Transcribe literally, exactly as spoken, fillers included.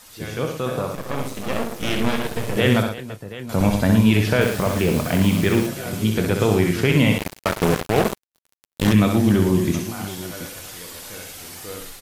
Еще что-то, а потом сидят, и реально, потому что они не решают проблемы. Они берут какие-то готовые решения или нагугливают их.